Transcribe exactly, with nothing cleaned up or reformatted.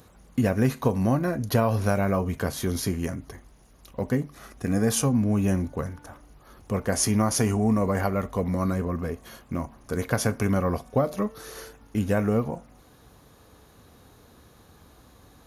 y habléis con Mona, ya os dará la ubicación siguiente. ¿Ok? Tened eso muy en cuenta. Porque así no hacéis uno, vais a hablar con Mona y volvéis. No, tenéis que hacer primero los cuatro y ya luego